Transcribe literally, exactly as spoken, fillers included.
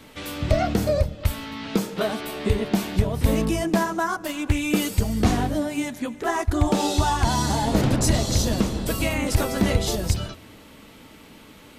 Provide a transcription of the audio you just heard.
But if you're thinking about my baby, it don't matter if you're black or white. Protection for gangs, cops, and nations.